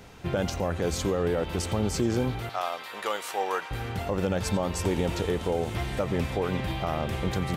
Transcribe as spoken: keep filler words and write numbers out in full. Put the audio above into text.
benchmark as to where we are at this point in the season. Um, and going forward over the next months leading up to April, that'll be important um, in terms of